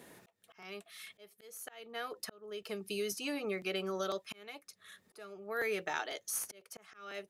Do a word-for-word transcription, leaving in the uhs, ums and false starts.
Okay, if this side note totally confused you and you're getting a little panicked, don't worry about it. Stick to how I've